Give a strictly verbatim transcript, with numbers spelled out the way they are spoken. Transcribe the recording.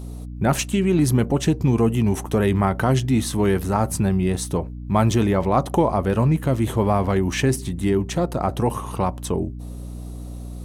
Navštívili sme početnú rodinu, v ktorej má každý svoje vzácne miesto. Manželia Vladko a Veronika vychovávajú šesť dievčat a troch chlapcov.